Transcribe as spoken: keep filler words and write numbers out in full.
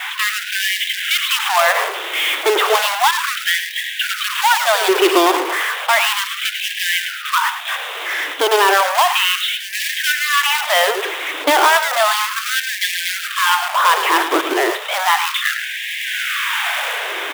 And twenty-one million people are able to get so no matter what age is, there are millions of podcast listeners in that age group.